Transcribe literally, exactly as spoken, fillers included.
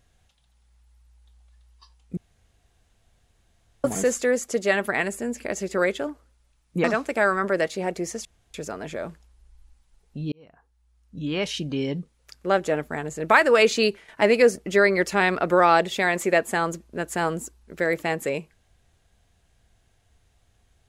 Both sisters to Jennifer Aniston's character, to Rachel? Yeah. I don't think I remember that she had two sisters on the show. Yeah. Yeah, she did. Love Jennifer Aniston. By the way, she, I think it was during your time abroad, Sharon, see, that sounds, that sounds very fancy.